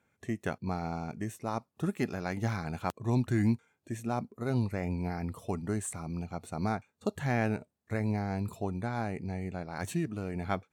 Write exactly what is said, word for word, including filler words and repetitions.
ที่จะมา disrupt ธุรกิจหลายๆอย่างนะครับรวมถึง disrupt เรื่องแรงงานคนด้วยซ้ำนะครับสามารถทดแทนแรงงานคนได้ในหลายๆอาชีพเลยนะครับ